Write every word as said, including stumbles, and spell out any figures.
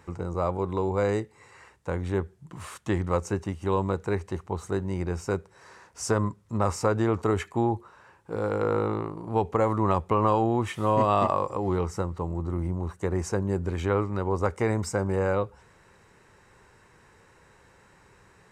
ten závod dlouhý, takže v těch dvaceti kilometrech, těch posledních deset, jsem nasadil trošku e, opravdu naplno už, no a, a ujel jsem tomu druhému, který se mě držel, nebo za kterým jsem jel.